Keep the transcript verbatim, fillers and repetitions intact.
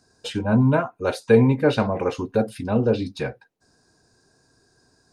relacionant-ne les tècniques amb el resultat final desitjat.